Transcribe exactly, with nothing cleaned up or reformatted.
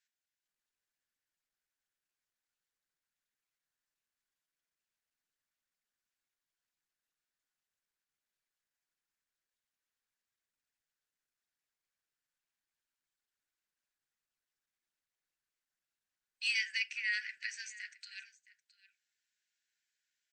¿Y desde qué edad empezaste a actuar?